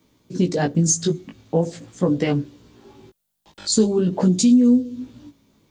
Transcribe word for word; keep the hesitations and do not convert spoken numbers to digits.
it have been stripped off from them. So we'll continue